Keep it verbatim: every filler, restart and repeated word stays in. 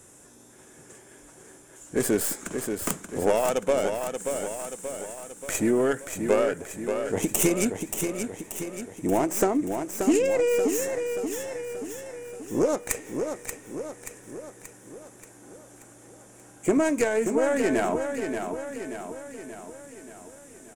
This is this is a lot of bud. Lot of bud. Lot of bud. Pure, pure bud. Pure. Right, kitty? Right, kitty? Right, kitty? You want some? You want some? You want some? Look, look, look, look, look. Come on, guys. Where are you now? Where are you now? Where are you now?